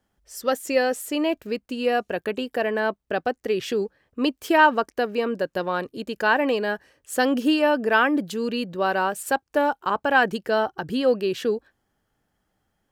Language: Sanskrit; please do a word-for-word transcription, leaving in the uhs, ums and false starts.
स्वस्य सिनेट् वित्तीय प्रकटीकरण प्रपत्रेषु मिथ्या वक्तव्यं दत्तवान् इति कारणेन संघीय ग्राण्ड् जूरी द्वारा सप्त आपराधिक अभियोगेषु